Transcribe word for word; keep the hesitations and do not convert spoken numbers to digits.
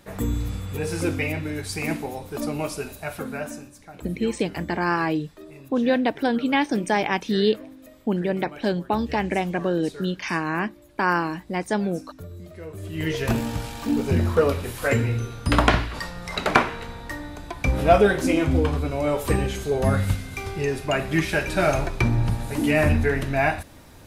พื้นที่เสี่ยงอันตรายหุ่นยนต์ดับเพลิงที่น่าสนใจอาทิหุ่นยนต์ดับเพลิงป้องกันแรงระเบิดมีขาตาและจมูกAnother example of an oil finish floor is by Du Chateau. Again, very matte.